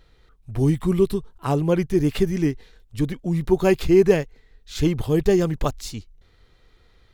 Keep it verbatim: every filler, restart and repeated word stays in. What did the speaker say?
বইগুলো তো আলমারিতে রেখে দিলে যদি উইপোকায় খেয়ে দেয় সেই ভয়টাই আমি পাচ্ছি।